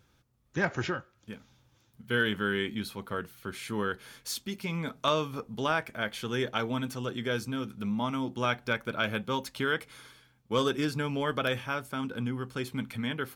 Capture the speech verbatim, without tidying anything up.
Yeah, for sure. Yeah. Very, very useful card for sure. Speaking of black, actually, I wanted to let you guys know that the mono black deck that I had built, Kirik, well, it is no more, but I have found a new replacement commander